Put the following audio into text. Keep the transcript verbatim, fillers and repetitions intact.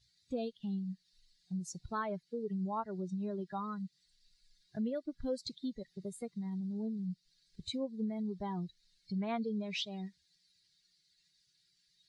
Day came, and the supply of food and water was nearly gone. Emil proposed to keep it for the sick man and the women, but two of the men rebelled, demanding their share.